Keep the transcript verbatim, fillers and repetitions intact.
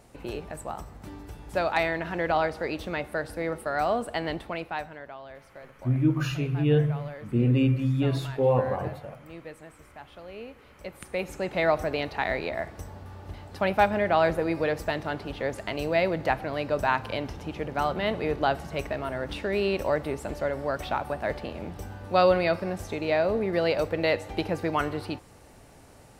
as well. So I earn one hundred dollars for each of my first three referrals, and then twenty-five hundred dollars for the fourth. New business especially, it's basically payroll for the entire year. twenty-five hundred dollars that we would have spent on teachers anyway would definitely go back into teacher development. We would love to take them on a retreat or do some sort of workshop with our team. Well, when we opened the studio, we really opened it because we wanted to teach